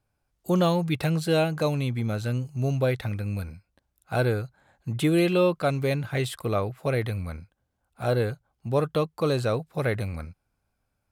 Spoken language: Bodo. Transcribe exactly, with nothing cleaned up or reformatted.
उनाव बिथांजोआ गावनि बिमाजों मुंबाई थांदोंमोन आरो ड्यूरेलो कन्वेंट हाई स्कूलआव फरायदोंमोन आरो वर्तक कलेजाव फरायदोंमोन।